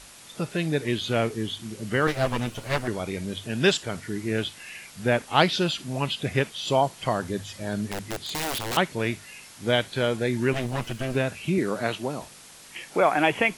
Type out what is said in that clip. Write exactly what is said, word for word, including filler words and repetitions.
The thing that is uh, is very evident to everybody in this in this country is that ISIS wants to hit soft targets, and it seems likely that uh, they really want to do that here as well. Well, and I think